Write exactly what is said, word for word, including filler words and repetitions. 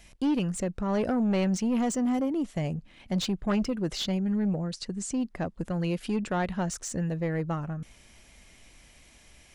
"Eating," said Polly. "Oh, Mamsie hasn't had anything," and she pointed with shame and remorse to the seed cup with only a few dried husks in the very bottom.